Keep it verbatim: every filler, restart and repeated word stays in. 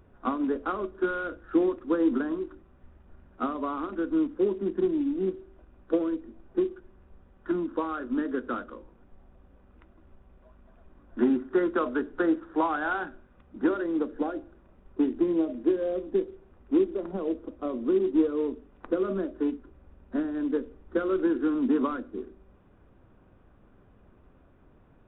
on the ultra short wavelength of one hundred forty-three point six two five megacycles. The state of the space flyer during the flight is being observed with the help of radio, telemetric, and television devices.